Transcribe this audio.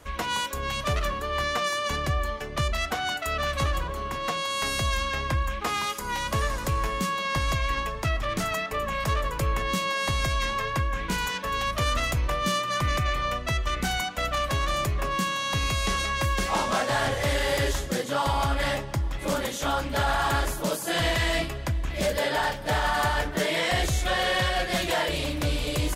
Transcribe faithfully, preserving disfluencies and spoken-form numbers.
جان تو نشان دست حسین که دلت در به عشق دگری نیست.